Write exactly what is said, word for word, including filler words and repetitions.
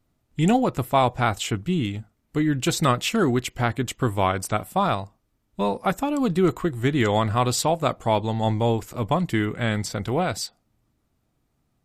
You know what the file path should be, but you're just not sure which package provides that file. Well, I thought I would do a quick video on how to solve that problem on both Ubuntu and CentOS.